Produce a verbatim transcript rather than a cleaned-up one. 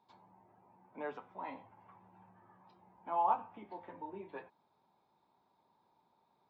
and there's a flame. Now, a lot of people can believe that